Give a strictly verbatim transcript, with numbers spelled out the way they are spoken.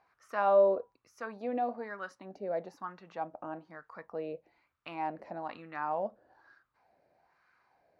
So, so you know who you're listening to. I just wanted to jump on here quickly and kind of let you know.